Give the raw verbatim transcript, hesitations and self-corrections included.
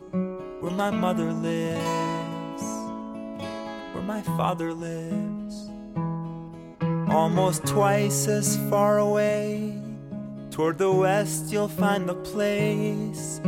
where my mother lives, where my father lives, almost twice as far away. Toward the west you'll find the place